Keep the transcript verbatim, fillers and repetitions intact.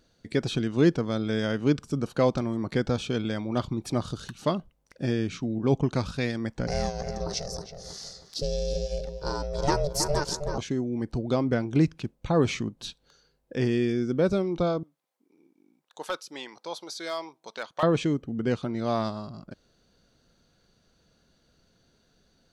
קטע של עברית, אבל העברית קצת דפקה אותנו עם הקטע של המונח מצנח אכיפה, שהוא לא כל כך מתאר. כי המילה מצנח, כמו שהוא מתורגם באנגלית כפרשוט, זה בעצם אתה קופץ ממטוס מסוים, פותח פרשוט, הוא בדרך כלל נראה